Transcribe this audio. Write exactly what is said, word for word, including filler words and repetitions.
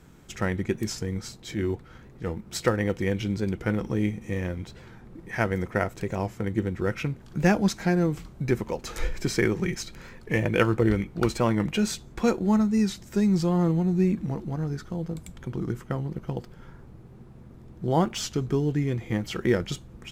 trying to get these things to, you know, starting up the engines independently and having the craft take off in a given direction. That was kind of difficult, to say the least. And everybody was telling him, just put one of these things on, one of the, what, what are these called? I completely forgot what they're called. Launch Stability Enhancer. Yeah, just